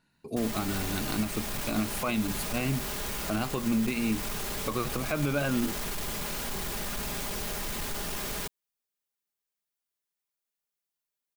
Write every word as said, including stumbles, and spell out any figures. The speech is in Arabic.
وانا انا انا في انا في فاينلز فاهم، فانا هاخد من دي ايه؟ فكنت بحب بقى ال...